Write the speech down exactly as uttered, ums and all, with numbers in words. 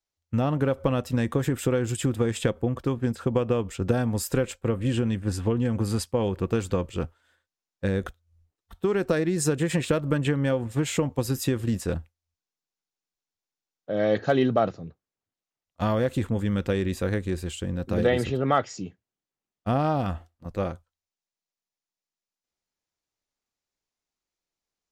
Nan gra w Panathinaikosie, wczoraj rzucił dwadzieścia punktów, więc chyba dobrze. Dałem mu stretch provision i wyzwoliłem go z zespołu, to też dobrze. Który Tyrese za dziesięć lat będzie miał wyższą pozycję w lidze? E, Khalil Barton. A o jakich mówimy Tyresach? Jakie jest jeszcze inne Tyrese? Wydaje mi się, że Maxi. A, no tak.